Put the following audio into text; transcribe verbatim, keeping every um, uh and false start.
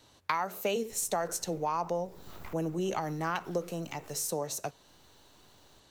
Our faith starts to wobble when we are not looking at the source of